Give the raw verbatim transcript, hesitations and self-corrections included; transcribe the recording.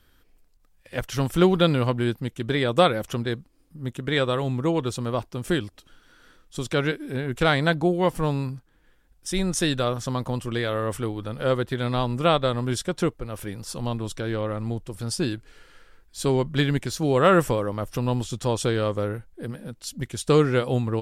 Eftersom floden nu har blivit mycket bredare, eftersom det är mycket bredare område som är vattenfyllt, så ska Ukraina gå från sin sida som man kontrollerar av floden över till den andra där de ryska trupperna finns. Om man då ska göra en motoffensiv så blir det mycket svårare för dem eftersom de måste ta sig över ett mycket större område